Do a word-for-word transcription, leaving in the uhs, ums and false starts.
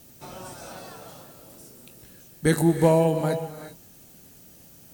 Begubau mat